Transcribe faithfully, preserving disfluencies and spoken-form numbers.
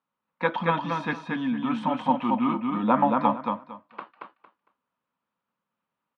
quatre-vingt-dix-sept mille deux cent trente-deux, Le Lamentin.